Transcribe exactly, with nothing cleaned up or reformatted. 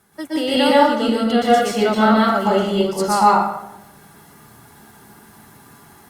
तेह्र किलोमिटर क्षेत्रमा फैलिएको छ।